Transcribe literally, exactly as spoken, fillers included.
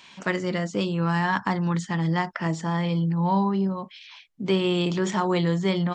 La parcera se iba a almorzar a la casa del novio, de los abuelos del novio.